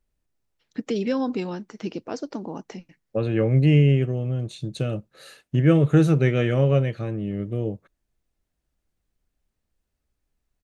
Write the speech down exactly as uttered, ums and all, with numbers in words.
그때 이병헌 배우한테 되게 빠졌던 것 같아. 맞아, 연기로는 진짜 이병헌, 그래서 내가 영화관에 간 이유도